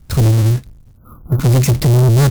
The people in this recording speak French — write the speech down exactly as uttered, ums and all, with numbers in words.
On peut exactement